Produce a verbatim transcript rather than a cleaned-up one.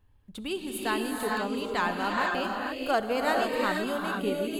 વ્યાજબી હિસ્સાની ચૂકવણી ટાળવા માટે કરવેરાની ખામીઓને કેવી